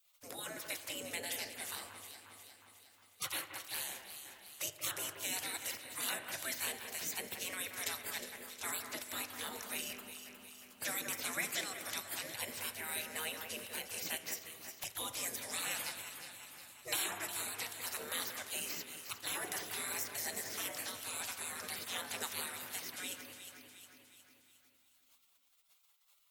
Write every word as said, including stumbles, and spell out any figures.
One fifteen-minute interval. The Abbey Theatre is proud to present the centenary production directed by Tom Reed. During its original production in February nineteen twenty-six, the audience rioted. Now regarded as a masterpiece, Clarendon Paris is an essential part of our understanding of Irish history.